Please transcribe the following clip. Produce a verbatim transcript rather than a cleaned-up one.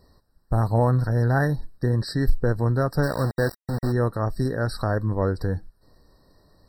Baron Rayleigh den Schiff bewunderte und dessen Biographie er schreiben wollte.